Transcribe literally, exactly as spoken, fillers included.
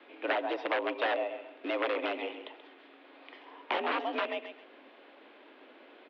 Rajya Sabha which I never imagined. I must make